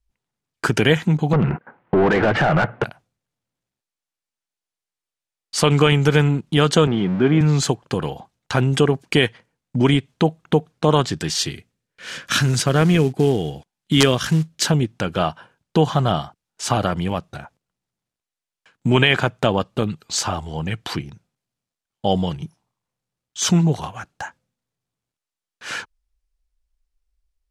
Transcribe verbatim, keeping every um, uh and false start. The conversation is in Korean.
그들의 행복은 오래가지 않았다. 선거인들은 여전히 느린 속도로 단조롭게 물이 똑똑 떨어지듯이 한 사람이 오고 이어 한참 있다가 또 하나 사람이 왔다. 문에 갔다 왔던 사무원의 부인, 어머니, 숙모가 왔다.